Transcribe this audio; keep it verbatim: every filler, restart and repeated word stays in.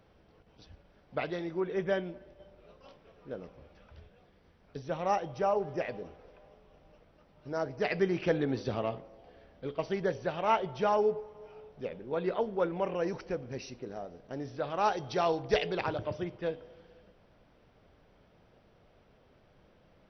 بعدين يقول إذن لا لا الزهراء تجاوب دعبل، هناك دعبل يكلم الزهراء، القصيدة الزهراء تجاوب دعبل، ولأول مرة يكتب بهالشكل هذا، يعني الزهراء تجاوب دعبل على قصيدته.